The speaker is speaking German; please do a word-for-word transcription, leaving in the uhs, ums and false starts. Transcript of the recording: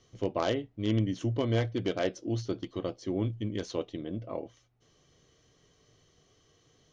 Wobei nehmen die Supermärkte bereits Osterdekoration in ihr Sortiment auf.